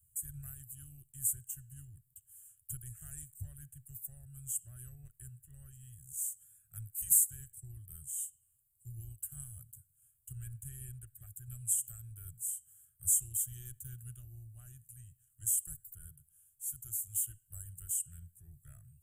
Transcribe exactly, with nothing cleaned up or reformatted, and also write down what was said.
in my view, is a tribute to the high-quality performance by our employees and key stakeholders who work hard to maintain the platinum standards associated with our widely respected Citizenship by Investment program.